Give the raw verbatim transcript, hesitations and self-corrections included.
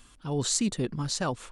I will see to it myself.